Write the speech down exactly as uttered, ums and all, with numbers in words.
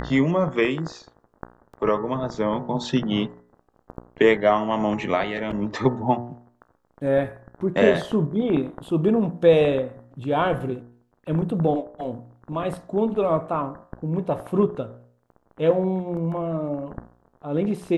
que uma vez, por alguma razão, eu consegui pegar uma mão de lá e era muito bom. É, porque É, subir, subir num pé de árvore é muito bom, mas quando ela tá com muita fruta, é um- uma, além de ser